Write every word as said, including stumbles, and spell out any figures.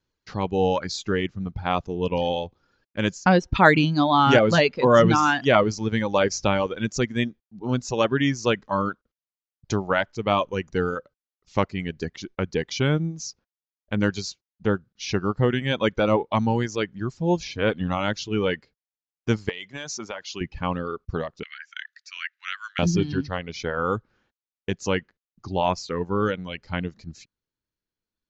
trouble. I strayed from the path a little. And it's I was partying a lot. Yeah, I was, like, or it's I was not... yeah, I was living a lifestyle. And it's like they, when celebrities like aren't direct about like their fucking addiction addictions and they're just they're sugarcoating it like that, I'm always like, you're full of shit and you're not actually like, the vagueness is actually counterproductive, I think, to like whatever message mm-hmm. you're trying to share. It's like glossed over and like kind of confused.